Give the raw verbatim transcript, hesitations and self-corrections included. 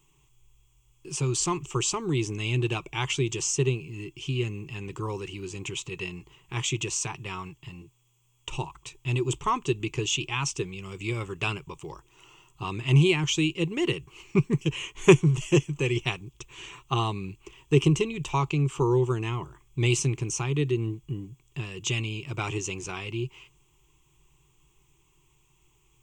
so some for some reason they ended up actually just sitting, he and, and the girl that he was interested in actually just sat down and talked. And it was prompted because she asked him, you know, have you ever done it before? Um, and he actually admitted that he hadn't. Um, they continued talking for over an hour. Mason confided in uh, Jenny about his anxiety.